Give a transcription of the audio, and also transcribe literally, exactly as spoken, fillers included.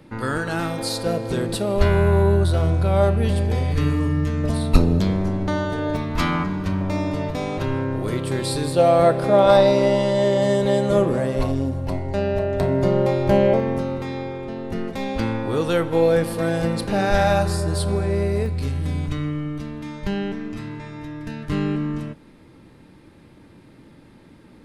Burnout stub their toes on garbage bales. Waitresses are crying in the rain. Will their boyfriends pass this way again?